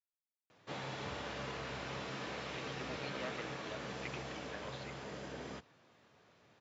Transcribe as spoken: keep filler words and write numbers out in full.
مين يعمل يعمل فكرة جديدة، فاهم قصدي؟